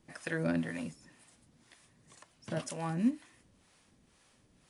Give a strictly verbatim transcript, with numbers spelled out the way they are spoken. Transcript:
through underneath. So that's one.